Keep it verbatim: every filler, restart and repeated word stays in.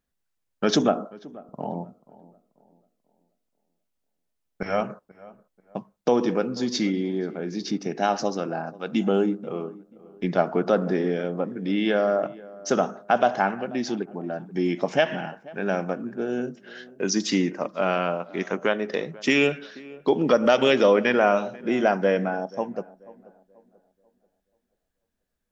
nói chung là Ồ, thế á? Tôi thì vẫn duy trì phải duy trì thể thao sau giờ làm, vẫn đi bơi. Ừ. Thỉnh thoảng cuối tuần thì vẫn phải đi uh, sao nào hai ba tháng vẫn đi du lịch một lần vì có phép mà, nên là vẫn cứ duy trì thói, ờ, cái thói quen như thế chứ. Cũng gần ba mươi rồi nên là đi làm về mà không tập